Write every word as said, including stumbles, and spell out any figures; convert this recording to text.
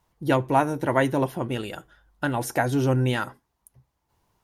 I el pla de treball de la família, en els casos on n'hi ha.